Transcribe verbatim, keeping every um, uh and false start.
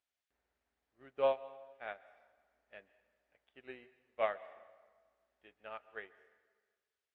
Rudolf Hess and Achille Varzi did not race